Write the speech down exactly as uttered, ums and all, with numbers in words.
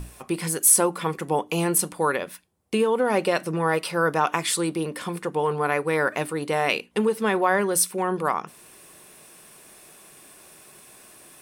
because it's so comfortable and supportive. The older I get, the more I care about actually being comfortable in what I wear every day. And with my wireless Form Bra,